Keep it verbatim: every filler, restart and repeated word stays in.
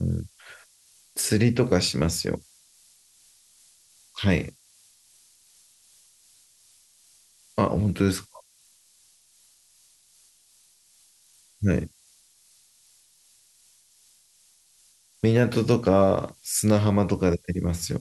うん、釣りとかしますよ。はい。あ、本当ですか。はい。港とか砂浜とかでやりますよ。